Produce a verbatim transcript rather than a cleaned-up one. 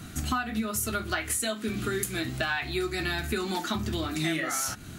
It's part of your sort of like self-improvement that you're gonna feel more comfortable on camera. Yes.